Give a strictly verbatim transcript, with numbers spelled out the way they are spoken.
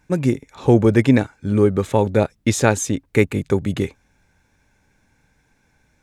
ꯑꯃꯒꯤ ꯍꯧꯕꯗꯒꯤꯅ ꯂꯣꯏꯕ ꯐꯥꯎꯗ ꯏꯁꯥꯁꯤ ꯀꯩ ꯀꯩ ꯇꯧꯕꯤꯒꯦ?